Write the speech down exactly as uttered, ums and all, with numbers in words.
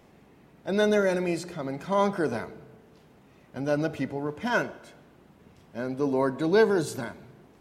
And then their enemies come and conquer them. And then the people repent. And the Lord delivers them.